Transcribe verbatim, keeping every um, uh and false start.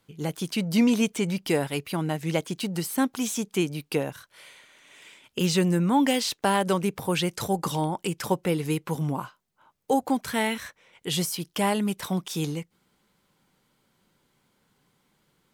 l'attitude d'humilité du cœur, et puis on a vu l'attitude de simplicité du cœur. Et je ne m'engage pas dans des projets trop grands et trop élevés pour moi. Au contraire, je suis calme et tranquille.